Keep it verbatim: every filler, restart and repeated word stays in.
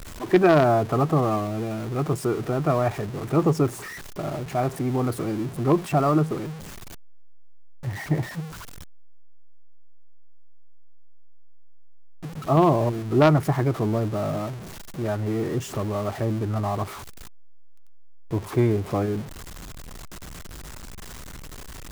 وكده تلاتة تلاتة تلاتة واحد تلاتة صفر. مش عارف تجيب ولا سؤال، مجاوبتش على ولا سؤال. اه لا انا في حاجات والله بقى، يعني قشطة بقى بحب ان انا اعرفها. اوكي طيب.